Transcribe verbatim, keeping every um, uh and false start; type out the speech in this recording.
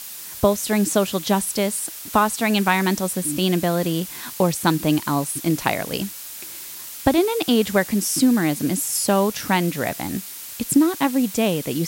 bolstering social justice, fostering environmental sustainability, or something else entirely. But in an age where consumerism is so trend-driven, it's not every day that you